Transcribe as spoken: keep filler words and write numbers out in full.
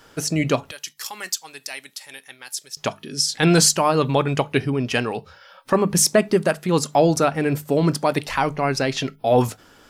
this new Doctor to comment on the David Tennant and Matt Smith Doctors, and the style of modern Doctor Who in general, from a perspective that feels older and informed by the characterization of